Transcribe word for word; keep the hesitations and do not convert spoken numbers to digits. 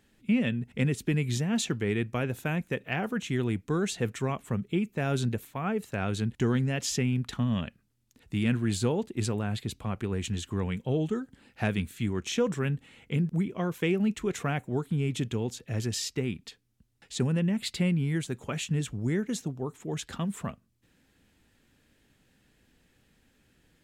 in, and it's been exacerbated by the fact that average yearly births have dropped from eight thousand to five thousand during that same time. The end result is Alaska's population is growing older, having fewer children, and we are failing to attract working-age adults as a state. So in the next ten years, the question is, where does the workforce come from?